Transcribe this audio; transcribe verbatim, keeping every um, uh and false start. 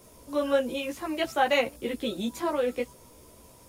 조금은 이 삼겹살에 이렇게 이 차로 이렇게